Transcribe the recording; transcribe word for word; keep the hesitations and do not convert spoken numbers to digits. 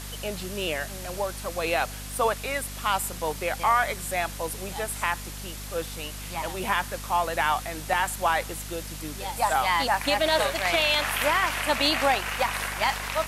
engineer mm-hmm. and worked her way up. So it is possible. There yes. are examples. We yes. just have to keep pushing yes. and we have to call it out, and that's why it's good to do this. Yes. So. Yes. Keep yes. giving us the great. chance yes. to be great. Yes. Yep.